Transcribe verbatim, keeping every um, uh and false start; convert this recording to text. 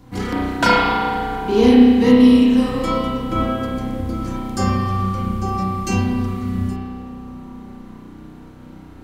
Bienvenido.